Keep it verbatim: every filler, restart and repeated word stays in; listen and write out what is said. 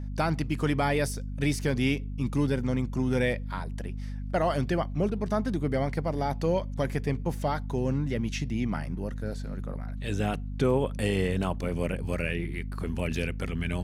Tanti piccoli bias rischiano di includere non includere altri, però è un tema molto importante di cui abbiamo anche parlato qualche tempo fa con gli amici di Mindwork, se non ricordo male. Esatto, e no, poi vorrei, vorrei coinvolgere perlomeno